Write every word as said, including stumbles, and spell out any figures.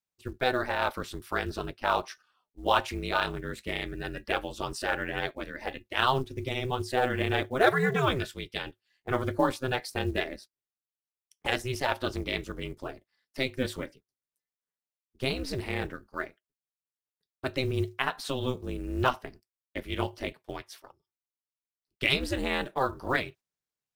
your better half or some friends on the couch watching the Islanders game, and then the Devils on Saturday night, whether you're headed down to the game on Saturday night, whatever you're doing this weekend, and over the course of the next ten days, as these half dozen games are being played, take this with you. Games in hand are great, but they mean absolutely nothing if you don't take points from them. Games in hand are great,